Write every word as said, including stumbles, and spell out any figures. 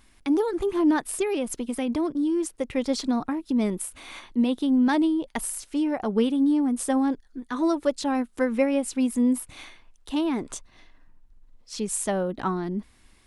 And don't think I'm not serious because I don't use the traditional arguments. Making money, a sphere awaiting you, and so on, all of which are, for various reasons, can't. She sewed on.